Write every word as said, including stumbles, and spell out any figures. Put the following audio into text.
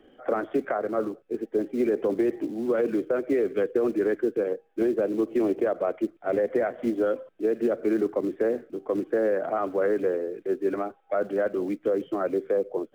tranché carrément l'eau. Et c'est ainsi qu'il est tombé. Vous voyez le sang qui est versé, on dirait que c'est deux animaux qui ont été abattus. Elle était à six heures. J'ai dû appeler le commissaire. Le commissaire a envoyé les, les éléments. Pas déjà de huit heures, ils sont allés faire